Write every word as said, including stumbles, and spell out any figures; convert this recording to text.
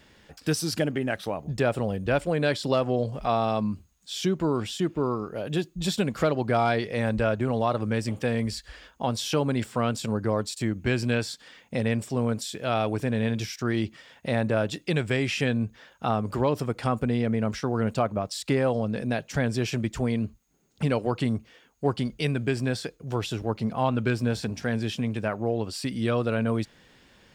this is going to be next level. Definitely, definitely next level. Um, super, super, uh, just just an incredible guy, and uh, doing a lot of amazing things on so many fronts in regards to business and influence uh, within an industry, and uh, innovation, um, growth of a company. I mean, I'm sure we're going to talk about scale and, and that transition between, you know, working working in the business versus working on the business and transitioning to that role of a C E O that I know he's